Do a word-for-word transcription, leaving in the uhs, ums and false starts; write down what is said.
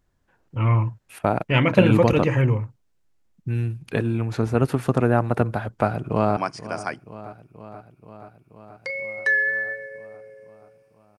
اه. يعني عامة الفترة فالبطل. دي حلوة. مم. المسلسلات في الفترة دي عامة بحبها، اللي هو お待ちください。